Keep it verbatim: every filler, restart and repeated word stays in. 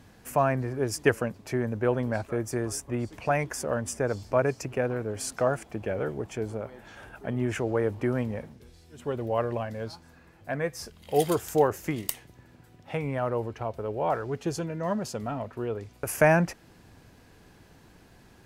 Find is different too in the building methods is the planks are, instead of butted together, they're scarfed together, which is a unusual way of doing it. Here's where the water line is, and it's over four feet hanging out over top of the water, which is an enormous amount really. The fan